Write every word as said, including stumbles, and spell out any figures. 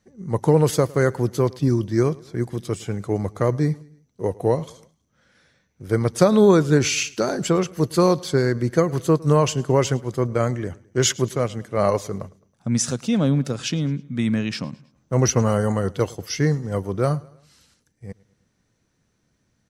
מקור נוסף היה קבוצות יהודיות, היו קבוצות שנקראו מכבי, או הכוח, ומצאנו איזה שתיים, שלוש קבוצות, בעיקר קבוצות נוער שנקראו על שם קבוצות באנגליה. ויש קבוצה שנקרא ארסנל. המשחקים היו מתרחשים בימי ראשון. יום ראשון היה היום היותר חופשי, מעבודה.